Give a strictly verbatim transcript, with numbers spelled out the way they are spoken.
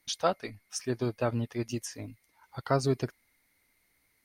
Штаты, следуя давней традиции, оказывают